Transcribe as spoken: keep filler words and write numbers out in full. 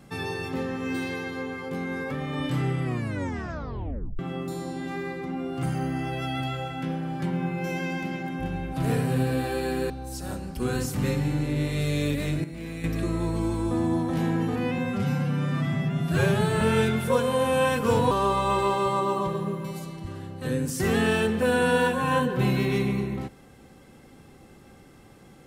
Tu Espíritu, ven fuego, enciende en mí